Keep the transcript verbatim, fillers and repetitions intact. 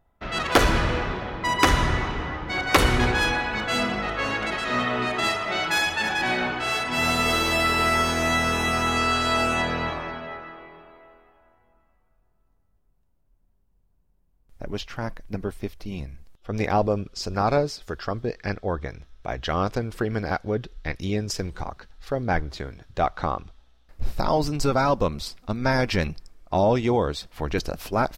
That was track number fifteen, from the album Sonatas for Trumpet and Organ by Jonathan Freeman Atwood and Ian Simcock from Magnatune dot com. Thousands of albums, imagine, all yours for just a flat